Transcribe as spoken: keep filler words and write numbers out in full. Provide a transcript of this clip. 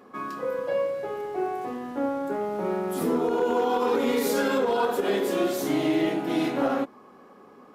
主，你是我最知心的朋友。